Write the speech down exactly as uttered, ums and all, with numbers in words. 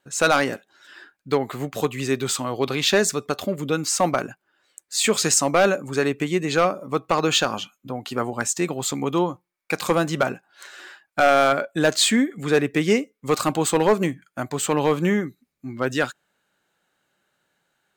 salariale. Donc, vous produisez deux cents euros de richesse, votre patron vous donne cent balles. Sur ces cent balles, vous allez payer déjà votre part de charge. Donc, il va vous rester, grosso modo, quatre-vingt-dix balles. Euh, là-dessus, vous allez payer votre impôt sur le revenu. Impôt sur le revenu, on va dire